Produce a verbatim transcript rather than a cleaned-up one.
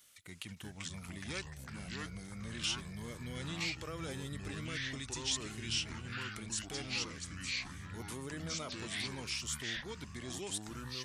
каким-то образом влиять на, на, на решение, но, но они не управляют, они не принимают политических решений. Принципиальная разница. Вот во времена после девяносто шестого года Березовский